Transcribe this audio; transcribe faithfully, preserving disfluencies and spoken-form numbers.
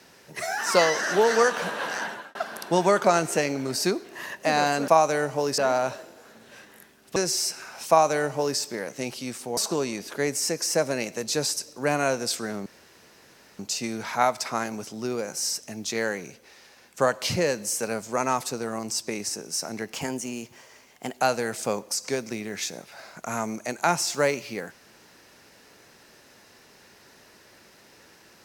So we'll work, we'll work on saying Musu. And Father, Holy Spirit, this Father, Holy Spirit, thank you for school youth, grades six, seven, eight, that just ran out of this room to have time with Lewis and Jerry, for our kids that have run off to their own spaces under Kenzie and other folks, good leadership, um, and us right here.